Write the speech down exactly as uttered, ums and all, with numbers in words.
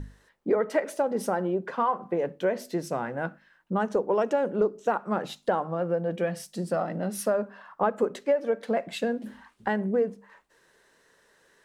You're a textile designer, you can't be a dress designer. And I thought, well, I don't look that much dumber than a dress designer. So I put together a collection, and with